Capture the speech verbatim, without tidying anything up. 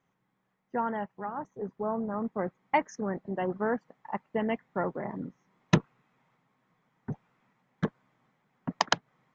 John F. Ross is well known for its excellent and diverse academic programs.